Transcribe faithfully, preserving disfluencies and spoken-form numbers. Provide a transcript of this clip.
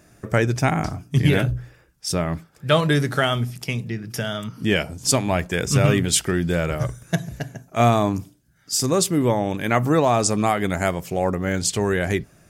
pay the time. You yeah. know? So don't do the crime if you can't do the time. Yeah, something like that. So mm-hmm. I even screwed that up. um, so let's move on. And I've realized I'm not going to have a Florida man story. I hate